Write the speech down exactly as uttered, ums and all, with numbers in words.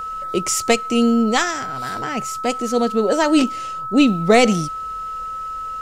expecting, nah, nah, I'm not expecting so much, but it's like we, we ready.